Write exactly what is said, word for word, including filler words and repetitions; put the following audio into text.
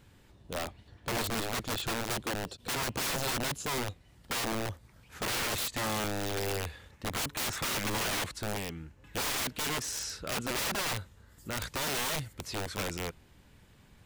ja, bin ich nicht wirklich hungrig und kann ein paar so nutzen, um vielleicht die, die Podcast-Folge wieder aufzunehmen. Ja, heute ging es also weiter nach Delhi, beziehungsweise